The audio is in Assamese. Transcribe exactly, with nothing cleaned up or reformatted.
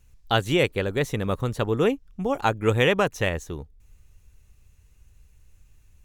আজি একেলগে চিনেমাখন চাবলৈ বৰ আগ্ৰহেৰে বাট চাই আছোঁ।